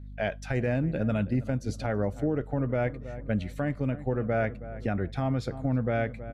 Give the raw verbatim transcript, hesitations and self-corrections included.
at tight end, and then on defense is Tyrell Ford at cornerback, Benji Franklin at quarterback, Keandre Thomas at cornerback,